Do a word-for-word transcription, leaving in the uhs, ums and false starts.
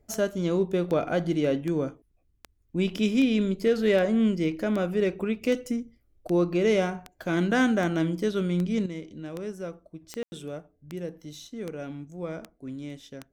shati nyeupe kwa ajili ya jua. Wiki hii michezo ya nje kama vile kriketi, kuogelea, kandanda na michezo mingine inaweza kuchezwa bila tishio la mvua kunyesha.